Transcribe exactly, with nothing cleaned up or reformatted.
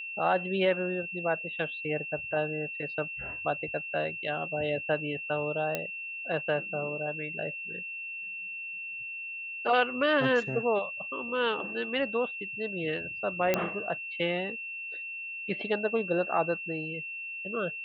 आज भी है, भी अपनी बातें सब शेयर करता है, ऐसे सब बातें करता है कि हाँ भाई ऐसा भी ऐसा हो रहा है, ऐसा ऐसा हो रहा है मेरी लाइफ में। तो और मैं अच्छा। देखो, हाँ, मैं अपने मेरे दोस्त जितने भी हैं सब भाई बिल्कुल अच्छे हैं, किसी के अंदर कोई गलत आदत नहीं है, है ना।